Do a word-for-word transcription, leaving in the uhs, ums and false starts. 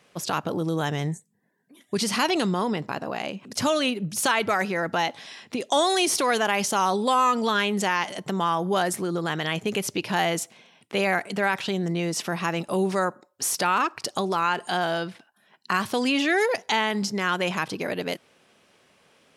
We'll stop at Lululemon, which is having a moment, by the way. Totally sidebar here, but the only store that I saw long lines at at the mall was Lululemon. I think it's because they're they're actually in the news for having overstocked a lot of athleisure, and now they have to get rid of it.